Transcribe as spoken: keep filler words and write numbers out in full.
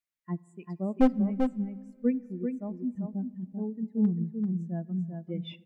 Add six well-mixed, sprinkle with salt and pepper, and fold into a and serve on a dish.